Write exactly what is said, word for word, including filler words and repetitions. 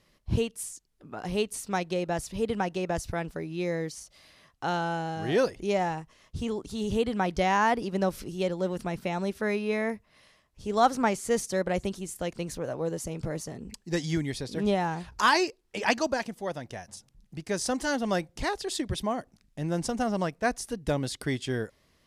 hates hates my gay best hated my gay best friend for years. Uh, really? Yeah. He he hated my dad, even though f- he had to live with my family for a year. He loves my sister, but I think he's like thinks we're that we're the same person. That you and your sister? Yeah. I I go back and forth on cats because sometimes I'm like, cats are super smart, and then sometimes I'm like, that's the dumbest creature